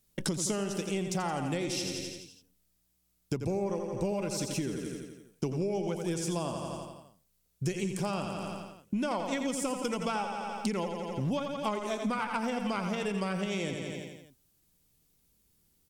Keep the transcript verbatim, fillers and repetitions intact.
It concerns the entire nation. The border, border security, the war with Islam, the economy. No, it was something about, you know, what are my, I have my head in my hand.